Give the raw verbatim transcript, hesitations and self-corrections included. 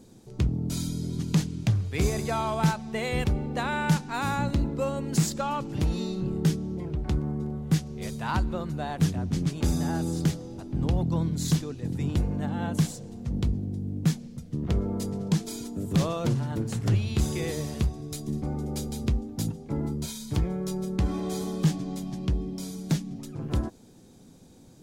ber jag att detta album ska bli ett album värt att minnas, att någon skulle finnas för hans rike.